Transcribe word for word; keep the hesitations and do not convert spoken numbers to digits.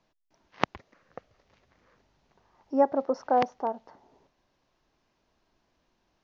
я пропускаю старт